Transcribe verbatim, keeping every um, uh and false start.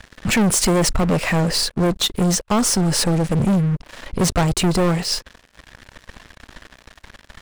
entrance to this public house, which is also a sort of an inn, is by two doors.